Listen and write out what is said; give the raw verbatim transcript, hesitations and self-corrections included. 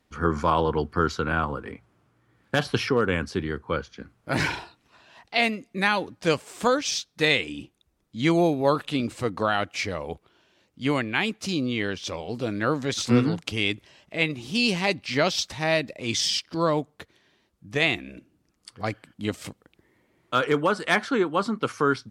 her volatile personality. That's the short answer to your question. And now, the first day you were working for Groucho, you were nineteen years old, a nervous mm-hmm. little kid, and he had just had a stroke then. Like your, uh, it was actually it wasn't the first